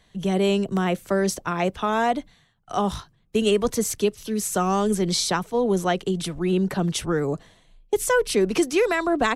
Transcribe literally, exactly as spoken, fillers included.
getting my first iPod, oh, being able to skip through songs and shuffle was like a dream come true. It's so true, because do you remember back